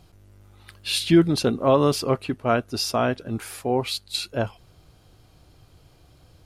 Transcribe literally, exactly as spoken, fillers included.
Students and others occupied the site and forged a